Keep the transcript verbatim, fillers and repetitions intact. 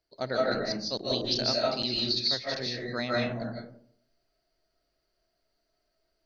utterance, but leaves it up to you to structure your grammar.